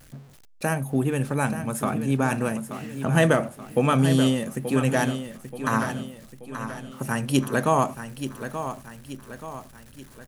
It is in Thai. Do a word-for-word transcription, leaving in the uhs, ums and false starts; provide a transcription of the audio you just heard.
จ้างครูที่เป็นฝรั่งมาสอนที่บ้านด้วยทำให้แบบผมอะมีสกิลในการอ่านอ่านภาษาอังกฤษแล้วก็อังกฤษแล้วก็อังกฤษแล้วก็อังกฤษแล้ว